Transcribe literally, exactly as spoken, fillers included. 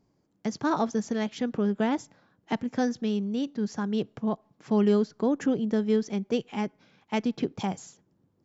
As part of the selection progress, applicants may need to submit portfolios go through interviews and take aptitude tests